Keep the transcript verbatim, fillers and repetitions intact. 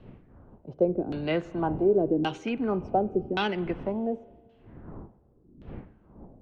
Ich denke an Nelson Mandela, der nach siebenundzwanzig Jahren im Gefängnis